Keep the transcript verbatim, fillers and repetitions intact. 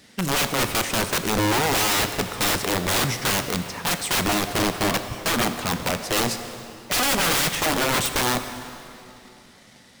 Local officials that a low rise could cause a large drop in tax revenue coming from apartment complexes. Everyone actually will respond